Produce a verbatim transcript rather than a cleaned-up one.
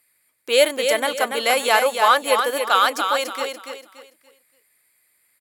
பேருந்து ஜன்னல் கம்பில யாரோ வாந்தி எடுத்தது காஞ்சி போயிருக்கு.